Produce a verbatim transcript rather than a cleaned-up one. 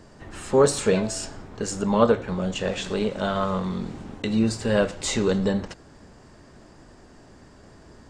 Four strings. This is the mother Kurmanch actually. Um, it used to have two, and then